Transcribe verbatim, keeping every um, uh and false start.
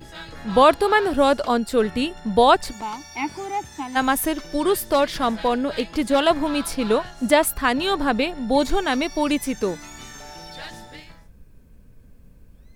বর্তমান হ্রদ অঞ্চলটি বচ বা অ্যাকোরাস ক্যালামাসের পুরু স্তর সম্পন্ন একটি জলাভূমি ছিল, যা স্থানীয়ভাবে বোঝো নামে পরিচিত।